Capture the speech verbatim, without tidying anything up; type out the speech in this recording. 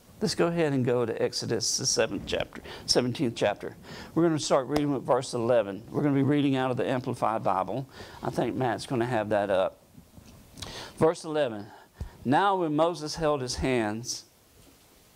Let's go ahead and go to Exodus, the seventh chapter, seventeenth chapter. We're going to start reading with verse eleven. We're going to be reading out of the Amplified Bible. I think Matt's going to have that up. Verse eleven. Now when Moses held his hands